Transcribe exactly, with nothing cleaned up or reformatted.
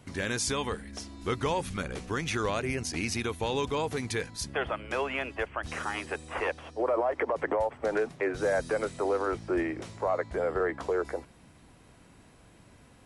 Dennis Silvers. The Golf Minute brings your audience easy-to-follow golfing tips. There's a million different kinds of tips. What I like about the Golf Minute is that Dennis delivers the product in a very clear, concise